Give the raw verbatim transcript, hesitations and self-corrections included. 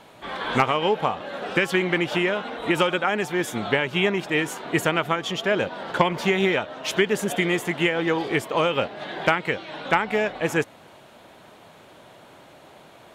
Nach Europa. Deswegen bin ich hier. Ihr solltet eines wissen, wer hier nicht ist, ist an der falschen Stelle. Kommt hierher. Spätestens die nächste G L U ist eure. Danke. Danke. Es ist